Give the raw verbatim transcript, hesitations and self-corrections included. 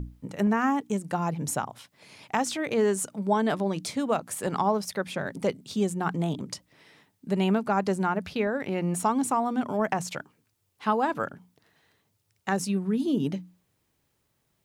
and that is God himself. Esther is one of only two books in all of Scripture that he is not named. The name of God does not appear in Song of Solomon or Esther. However, as you read